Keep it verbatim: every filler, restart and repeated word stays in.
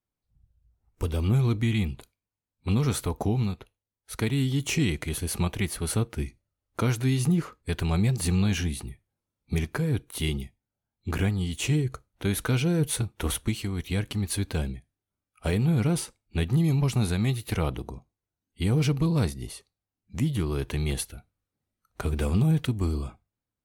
Подо мной лабиринт. Множество комнат, скорее ячеек, если смотреть с высоты. Каждый из них – это момент земной жизни. Мелькают тени. Грани ячеек то искажаются, то вспыхивают яркими цветами. А иной раз над ними можно заметить радугу. Я уже была здесь. Видела это место. Как давно это было?